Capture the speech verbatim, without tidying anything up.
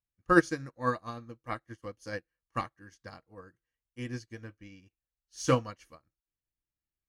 person or on the Proctor's website, proctors dot org. It is going to be so much fun.